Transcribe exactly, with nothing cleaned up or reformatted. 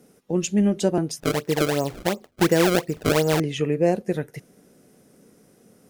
Uns minuts abans de la retirada del foc, tireu-hi la picada d'all i julivert i rectifiqueu.